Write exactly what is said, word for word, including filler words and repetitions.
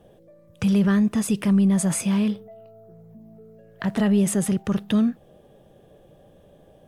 Te levantas y caminas hacia él. Atraviesas el portón